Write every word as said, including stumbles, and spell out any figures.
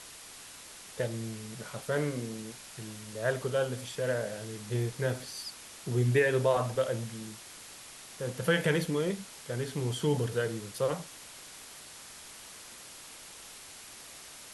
كان حرفيا العيال كلها اللي في الشارع يعني بنتنافس وبنبيع لبعض بقى ال... انت فاكر كان اسمه ايه؟ كان اسمه سوبر تقريبا، صح؟